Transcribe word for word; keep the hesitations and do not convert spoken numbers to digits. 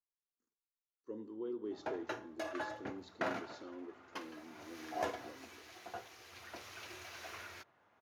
From the railway station in the distance came the sound of trains running on.